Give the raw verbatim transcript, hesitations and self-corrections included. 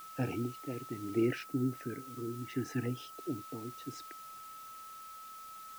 erhielt er den Lehrstuhl für Römisches Recht und Deutsches